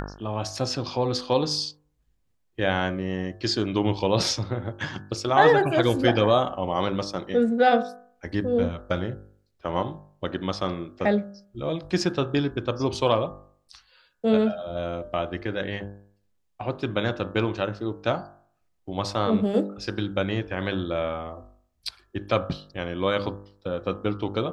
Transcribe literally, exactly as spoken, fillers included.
لو هستسهل خالص خالص، يعني كيس اندومي خلاص. بس لو عايز ايوه اكل حاجه بس مفيده لا. بقى، او عامل مثلا ايه، بالظبط. اجيب مم. بانيه. تمام. واجيب مثلا تت... حلو. اللي هو الكيس التتبيل اللي بيتبله بسرعه ده. مم. آه بعد كده ايه، احط البانيه اتبله ومش عارف ايه وبتاع. ومثلا مهم. اسيب البانيه يتعمل آه، يتبل، يعني اللي هو ياخد تتبيلته كده.